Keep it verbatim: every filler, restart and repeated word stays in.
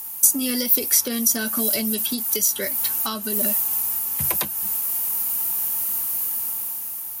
This Neolithic stone circle in the Peak District are below.